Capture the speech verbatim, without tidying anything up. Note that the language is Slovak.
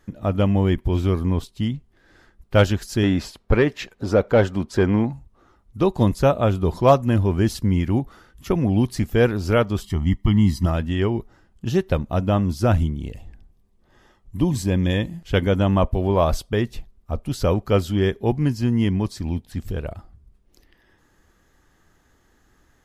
Adamovej pozornosti, takže chce ísť preč za každú cenu, dokonca až do chladného vesmíru, čo mu Lucifer s radosťou vyplní s nádejou, že tam Adam zahynie. Duch zeme však Adama povolá späť a tu sa ukazuje obmedzenie moci Lucifera.